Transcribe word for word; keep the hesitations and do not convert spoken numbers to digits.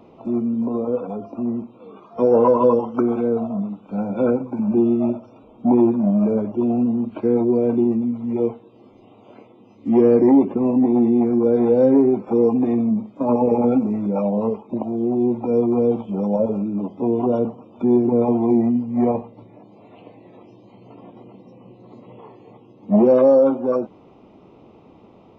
مرأتي غافرا فهب لي من لدنك وليا يرثني ويرث من آل يعقوب واجعله رب رضيا يا